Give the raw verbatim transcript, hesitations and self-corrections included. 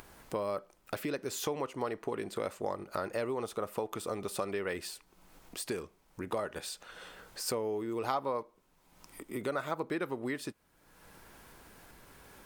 But I feel like there's so much money poured into F one, and everyone is going to focus on the Sunday race still, regardless. So you will have a, you're going to have a bit of a weird situation.